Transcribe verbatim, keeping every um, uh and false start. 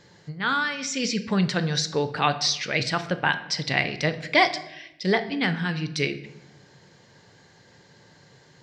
Nice easy point on your scorecard straight off the bat today. Don't forget to let me know how you do.